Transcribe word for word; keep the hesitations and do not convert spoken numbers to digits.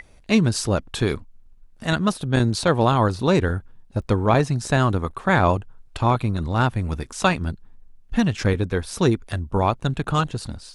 Amos slept too, and it must have been several hours later that the rising sound of a crowd, talking and laughing with excitement, penetrated their sleep and brought them to consciousness.